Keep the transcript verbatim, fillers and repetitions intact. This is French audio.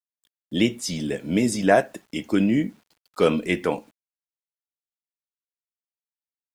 L'éthylmésylate est connu comme étant